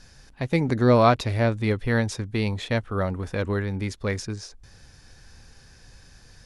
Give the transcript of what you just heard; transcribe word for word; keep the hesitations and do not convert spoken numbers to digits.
I think the girl ought to have the appearance of being chaperoned with Edward in these places.